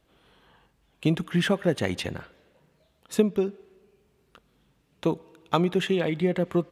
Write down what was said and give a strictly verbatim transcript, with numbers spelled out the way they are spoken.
কিন্তু কৃষকরা চাইছে না, সিম্পল। তো আমি তো সেই আইডিয়াটা